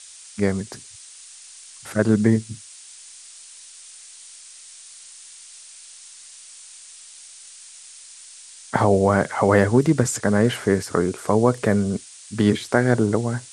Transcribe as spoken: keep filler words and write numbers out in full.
جامد. في البيت. هو هو يهودي بس كان عايش في إسرائيل، فهو كان بيشتغل اللي هو